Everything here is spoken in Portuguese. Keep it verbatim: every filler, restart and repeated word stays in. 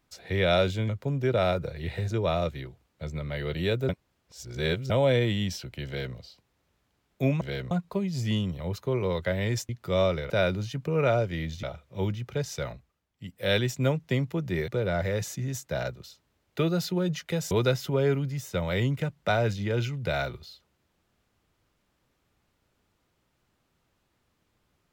reagem de ponderada e razoável, mas na maioria das vezes não é isso que vemos. Uma, uma coisinha os coloca em estados deploráveis de ou depressão, e eles não têm poder para esses estados. Toda a sua educação, toda a sua erudição é incapaz de ajudá-los.